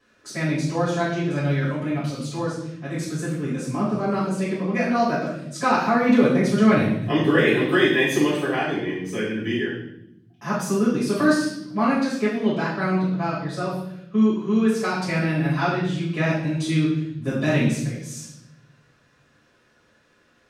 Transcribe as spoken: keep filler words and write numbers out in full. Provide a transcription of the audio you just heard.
expanding store strategy, because I know you're opening up some stores, I think specifically this month, if I'm not mistaken, but we'll get into all that. But Scott, how are you doing? Thanks for joining. I'm great. I'm great. Thanks so much for having me. I'm excited to be here. Absolutely. So first, why don't I just give a little background about yourself? Who Who is Scott Tannen, and how did you get into the betting space?